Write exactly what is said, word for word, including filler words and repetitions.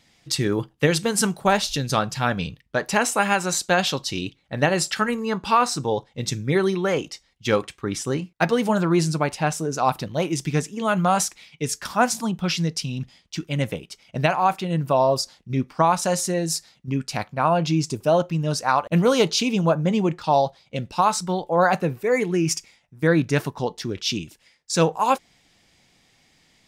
Two, there's been some questions on timing, but Tesla has a specialty, and that is turning the impossible into merely late, joked Priestley. I believe one of the reasons why Tesla is often late is because Elon Musk is constantly pushing the team to innovate. And that often involves new processes, new technologies, developing those out, and really achieving what many would call impossible, or at the very least, very difficult to achieve. So often